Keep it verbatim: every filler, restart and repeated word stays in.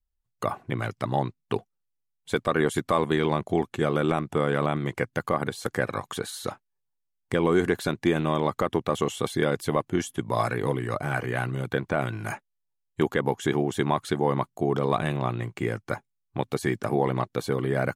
Nurkka nimeltä Monttu. Se tarjosi talvi-illan kulkijalle lämpöä ja lämmikettä kahdessa kerroksessa. Kello yhdeksän tienoilla katutasossa sijaitseva pystybaari oli jo ääriään myöten täynnä. Jukeboksi huusi maksivoimakkuudella englannin kieltä, mutta siitä huolimatta se oli jäädä